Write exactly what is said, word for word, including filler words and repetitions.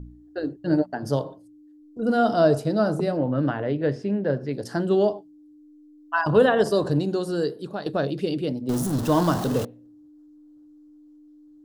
更更能够感受。就是呢，呃，前段时间我们买了一个新的这个餐桌，买回来的时候肯定都是一块一块、一片一片的，你自己装嘛，对不对？